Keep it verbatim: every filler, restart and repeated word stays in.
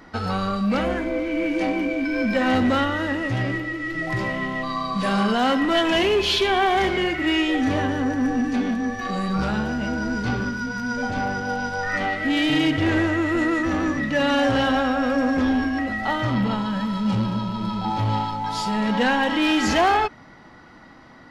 Aman damai dalam Malaysia, negeri yang permai, hidup dalam aman sedari zaman.